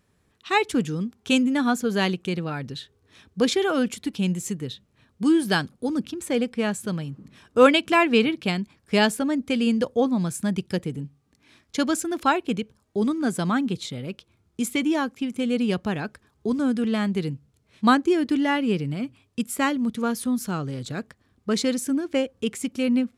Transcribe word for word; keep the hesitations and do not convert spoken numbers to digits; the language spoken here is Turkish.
Her çocuğun kendine has özellikleri vardır. Başarı ölçütü kendisidir. Bu yüzden onu kimseyle kıyaslamayın. Örnekler verirken kıyaslama niteliğinde olmamasına dikkat edin. Çabasını fark edip onunla zaman geçirerek, istediği aktiviteleri yaparak onu ödüllendirin. Maddi ödüller yerine içsel motivasyon sağlayacak, başarısını ve eksiklerini